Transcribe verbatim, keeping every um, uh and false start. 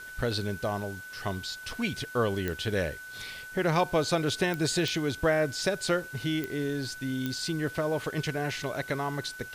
President Donald Trump's tweet earlier today. Here to help us understand this issue is Brad Setser. He is the Senior Fellow for International Economics at the